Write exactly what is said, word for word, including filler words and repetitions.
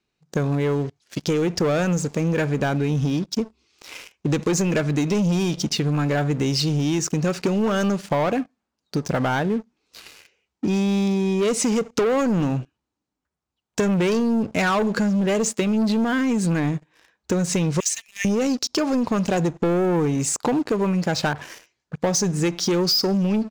Então, eu fiquei oito anos até engravidar do Henrique. E depois eu engravidei do Henrique, tive uma gravidez de risco. Então, eu fiquei um ano fora do trabalho. E esse retorno também é algo que as mulheres temem demais, né? Então, assim, você, e aí, o que, que eu vou encontrar depois? Como que eu vou me encaixar? Eu posso dizer que eu sou muito